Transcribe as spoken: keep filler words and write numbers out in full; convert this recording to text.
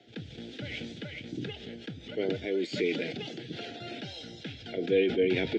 Well, I would say that I'm very, very happy